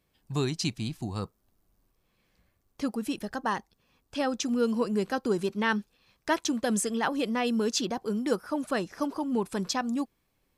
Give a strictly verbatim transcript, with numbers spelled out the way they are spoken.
với chi phí phù hợp. Thưa quý vị và các bạn, theo Trung ương Hội Người cao tuổi Việt Nam, các trung tâm dưỡng lão hiện nay mới chỉ đáp ứng được không phẩy không không một phần trăm nhu